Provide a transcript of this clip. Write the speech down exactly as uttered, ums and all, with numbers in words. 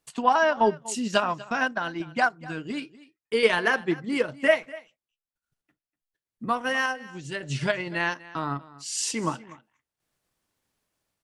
Histoire aux petits-enfants dans les garderies et à la bibliothèque. Montréal, vous êtes gênant en Simonac.